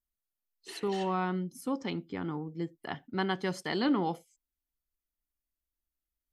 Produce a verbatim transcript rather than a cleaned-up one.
Så, så tänker jag nog lite. Men att jag ställer nog